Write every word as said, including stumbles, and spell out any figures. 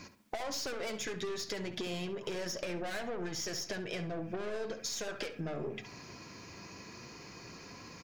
Also introduced in the game is a rivalry system in the World Circuit mode.